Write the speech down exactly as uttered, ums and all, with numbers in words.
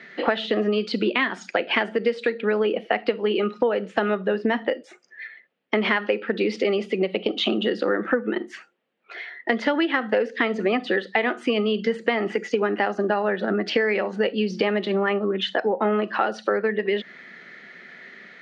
Questions need to be asked, like, has the district really effectively employed some of those methods? And have they produced any significant changes or improvements? Until we have those kinds of answers, I don't see a need to spend sixty-one thousand dollars on materials that use damaging language that will only cause further division.